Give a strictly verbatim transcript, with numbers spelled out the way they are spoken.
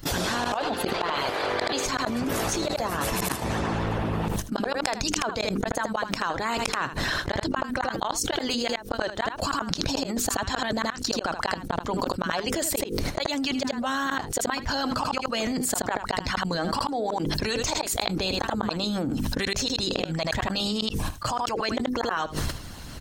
สองพันห้าร้อยหกสิบแปด ดิฉันชยดามาเริ่มกันที่ข่าวเด่นประจำวันข่าวแรกค่ะรัฐบาลกลางออสเตรเลียเปิดรับความคิดเห็นสาธารณะเกี่ยวกับการปรับปรุงกฎหมายลิขสิทธิ์แต่ยังยืนยันว่าจะไม่เพิ่มข้อยกเว้นสำหรับการทำเหมืองข้อมูลหรือ Text and Data Mining หรือ ที ดี เอ็ม ในครั้งนี้ข้อยกเว้นดังกล่าว